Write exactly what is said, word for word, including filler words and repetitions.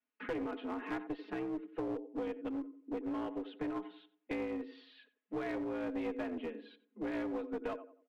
pretty much I have the same thought with them, with Marvel spin-offs, is where were the Avengers? Where was the Doc-